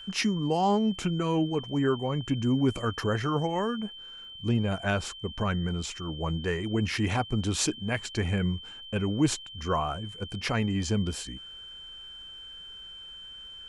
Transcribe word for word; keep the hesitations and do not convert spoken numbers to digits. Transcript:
"Don't you long to know what we are going to do with our treasure hoard?" Lena asked the Prime Minister one day when she happened to sit next to him at a whist drive at the Chinese embassy.